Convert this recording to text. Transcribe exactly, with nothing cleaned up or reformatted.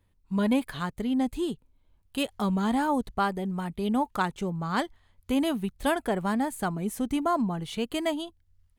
મને ખાતરી નથી કે અમારા ઉત્પાદન માટેનો કાચો માલ તેને વિતરણ કરવાના સમય સુધીમાં મળશે કે નહીં.